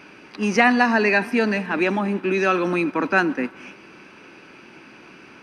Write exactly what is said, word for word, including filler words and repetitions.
Y ya en las alegaciones habíamos incluido algo muy importante.